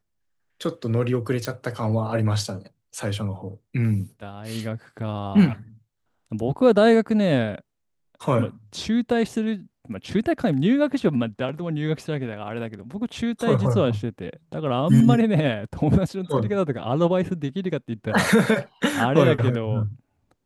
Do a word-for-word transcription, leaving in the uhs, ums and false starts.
ちょっと乗り遅れちゃった感はありましたね。最初の方。うん。大学か。うん。僕は大学ね、まあ、はい。中退してる、まあ、中退か、入学しても、まあ、誰でも入学してるわけだからあれだけど、僕中はいはい退実はしはてて、だからあんまりい。えね、友達のえはい。作り方とかアドバイスできるかって言ったら、あれだはいはいけど、はい。